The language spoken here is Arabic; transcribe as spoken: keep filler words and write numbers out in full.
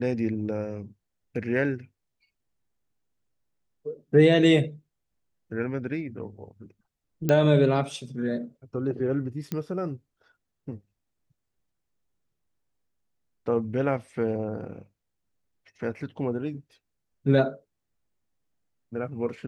نادي ال- الريال. ريال ايه؟ ريال مدريد أو ده ما بيلعبش في الريال. هتقول لي ريال بيتيس مثلا. طب بيلعب في في أتلتيكو مدريد. لا. بيلعب في برشلونة.